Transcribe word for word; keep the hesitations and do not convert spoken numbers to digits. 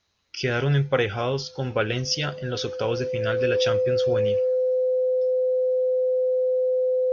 Quedaron emparejados con Valencia en los octavos de final de la Champions Juvenil.